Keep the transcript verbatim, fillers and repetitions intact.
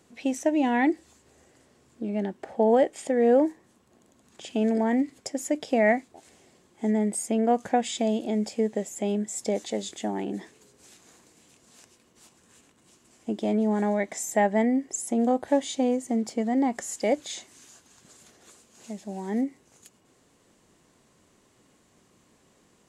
piece of yarn. You're going to pull it through, chain one to secure, and then single crochet into the same stitch as join. Again, you want to work seven single crochets into the next stitch. There's one,